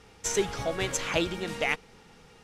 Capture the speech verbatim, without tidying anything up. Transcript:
see comments hating and bashing